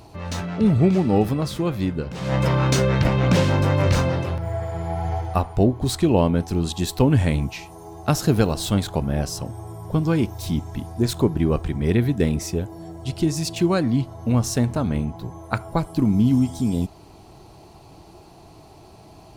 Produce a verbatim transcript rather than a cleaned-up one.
Um rumo novo na sua vida. A poucos quilômetros de Stonehenge, as revelações começam quando a equipe descobriu a primeira evidência de que existiu ali um assentamento há quatro mil e quinhentos